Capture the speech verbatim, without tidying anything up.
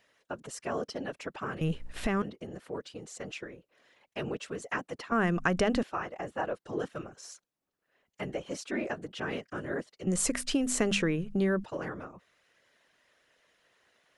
of the skeleton of Trapani found in the fourteenth century, and which was at the time identified as that of Polyphemus, and the history of the giant unearthed in the sixteenth century near Palermo.